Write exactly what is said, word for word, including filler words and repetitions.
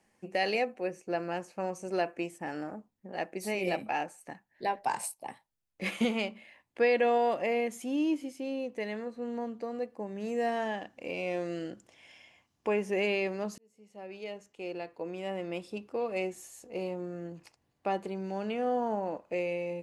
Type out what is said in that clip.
Italia, pues la más famosa es la pizza, ¿no? La pizza y la Sí, pasta. la pasta. Pero eh, sí, sí, sí, tenemos un montón de comida. Em, pues eh, no sé si sabías que la comida de México es em, patrimonio eh,